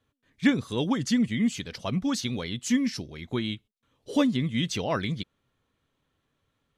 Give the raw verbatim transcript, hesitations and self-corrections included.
任何未经允许的传播行为均属违规。欢迎于九二零